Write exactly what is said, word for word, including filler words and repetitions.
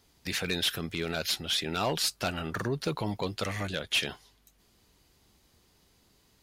Diferents campionats nacionals tant en ruta com contrarellotge.